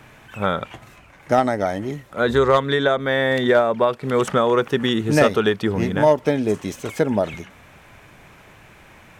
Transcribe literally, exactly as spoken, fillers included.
हाँ गाना गाएंगी। जो रामलीला में या बाकी में उसमें औरतें भी हिस्सा तो लेती होंगी ना? औरतें नहीं लेती, सिर्फ मर्द।